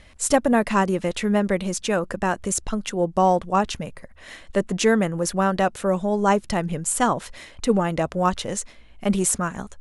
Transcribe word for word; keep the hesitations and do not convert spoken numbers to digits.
Stepan Arkadyevitch remembered his joke about this punctual bald watchmaker, that the German was wound up for a whole lifetime himself to wind up watches, and he smiled.